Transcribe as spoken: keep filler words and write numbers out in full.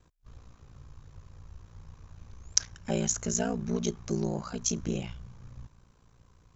а я сказал будет плохо тебе